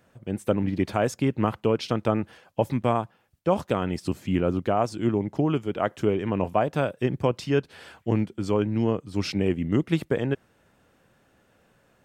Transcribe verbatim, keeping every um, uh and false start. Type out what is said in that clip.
Wenn es dann um die Details geht, macht Deutschland dann offenbar doch gar nicht so viel. Also Gas, Öl und Kohle wird aktuell immer noch weiter importiert und soll nur so schnell wie möglich beendet